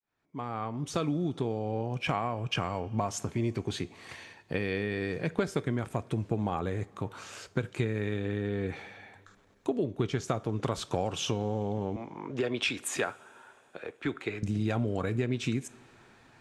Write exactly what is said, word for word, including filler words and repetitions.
Ma un saluto, ciao, ciao, basta, finito così. E, è questo che mi ha fatto un po' male, ecco, perché comunque c'è stato un trascorso di amicizia, eh, più che di amore, di amicizia.